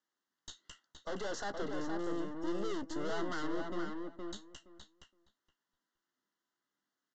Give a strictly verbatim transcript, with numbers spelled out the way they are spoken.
ọjọ́ sátọ̀dé ní ilé ìtura máa ń kún.